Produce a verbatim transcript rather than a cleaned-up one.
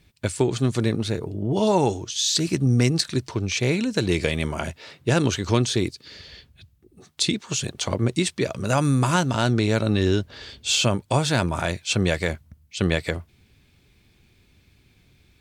at få sådan en fornemmelse af, wow, sikkert menneskeligt potentiale, der ligger inde i mig. Jeg havde måske kun set ti procent toppen af isbjerget, men der er meget, meget mere dernede, som også er mig, som jeg kan, som jeg kan